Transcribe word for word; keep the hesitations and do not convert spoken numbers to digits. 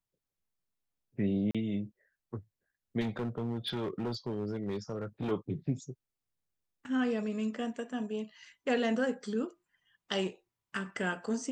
Sí, me encantan mucho los juegos de mesa ahora que lo pienso. Ay, a mí me encanta también. Y hablando de club, hay, acá